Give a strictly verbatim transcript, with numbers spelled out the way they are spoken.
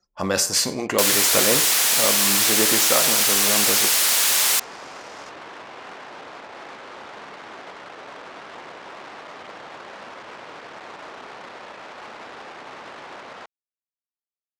haben erstens 'n unglaubliches Talent, ähm, muss ich wirklich sagen. Also, wir haben da so